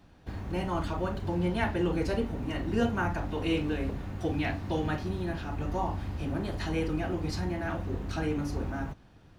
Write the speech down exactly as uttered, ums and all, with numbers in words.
แน่นอนครับว่าตรงนี้เนี่ยเป็นโลเคชั่นที่ผมเนี่ยเลือกมากับตัวเองเลยผมเนี่ยโตมาที่นี่นะครับแล้วก็เห็นว่าเนี่ยทะเลตรงนี้โลเคชั่นเนี่ยนะโอ้โหทะเลมันสวยมาก